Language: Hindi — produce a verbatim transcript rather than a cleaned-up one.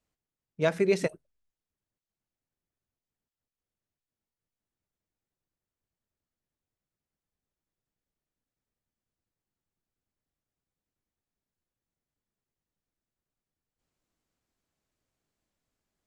या फिर ये से-